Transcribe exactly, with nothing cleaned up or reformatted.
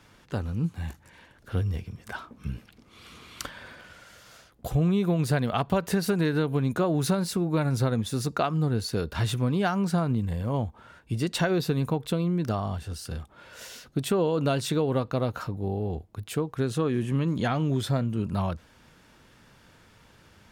다는 그런 얘기입니다. 음. 공이공사 님, 아파트에서 내다보니까 우산 쓰고 가는 사람이 있어서 깜놀했어요. 다시 보니 양산이네요. 이제 자외선이 걱정입니다 하셨어요. 그렇죠. 날씨가 오락가락하고 그렇죠. 그래서 요즘엔 양우산도 나왔.